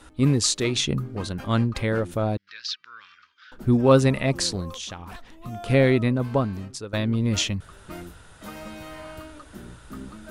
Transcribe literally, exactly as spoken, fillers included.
In the station was an unterrified desperado who was an excellent shot and carried an abundance of ammunition.